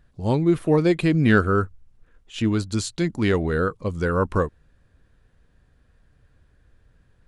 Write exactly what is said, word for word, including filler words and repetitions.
Long before they came near her, she was distinctly aware of their approach.